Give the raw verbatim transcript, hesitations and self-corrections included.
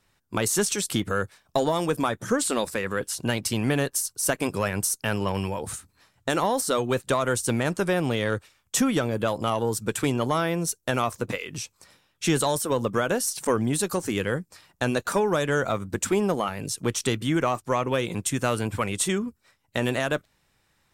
My Sister's Keeper, along with my personal favorites, nineteen minutes, Second Glance, and Lone Wolf. And also with daughter Samantha Van Leer, two young adult novels, Between the Lines and Off the Page. She is also a librettist for musical theater and the co-writer of Between the Lines, which debuted off-Broadway in two thousand twenty-two, and an adaptation